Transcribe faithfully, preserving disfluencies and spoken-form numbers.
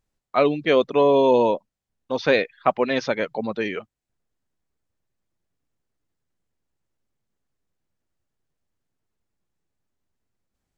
algún que otro, no sé, japonesa, que, como te digo.